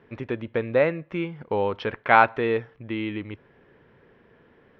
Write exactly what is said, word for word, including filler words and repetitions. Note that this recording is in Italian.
Sentite dipendenti o cercate di limitare?